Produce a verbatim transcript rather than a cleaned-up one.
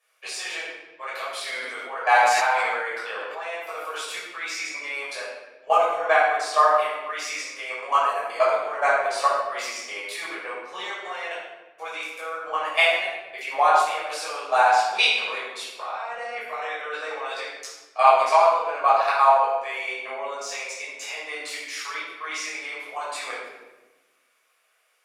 decision when it comes to the quarterbacks having a very clear plan for the first two preseason games, and one quarterback would start in preseason game one, and then the other quarterback would start in preseason game two, but no clear plan for the third one. And if you watched the episode last week, I believe it was Friday, Friday or Thursday, one of the two, uh, we talked a little bit about how the New Orleans Saints intended to treat preseason games one, two, and